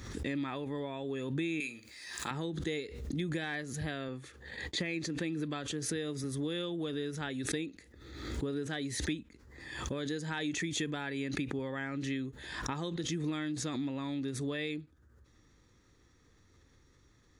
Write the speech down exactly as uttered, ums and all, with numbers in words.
and my overall well-being. I hope that you guys have changed some things about yourselves as well, whether it's how you think, whether it's how you speak, or just how you treat your body and people around you. I hope that you've learned something along this way.